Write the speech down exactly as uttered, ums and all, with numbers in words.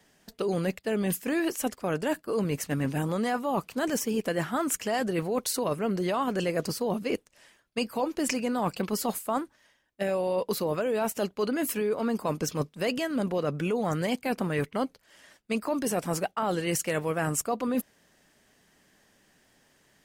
och onykter. Min fru satt kvar och drack och umgicks med min vän. Och när jag vaknade så hittade jag hans kläder i vårt sovrum där jag hade legat och sovit. Min kompis ligger naken på soffan och, och sover. Och jag har ställt både min fru och min kompis mot väggen, men båda blånekar att de har gjort något. Min kompis sa att han ska aldrig riskera vår vänskap, och min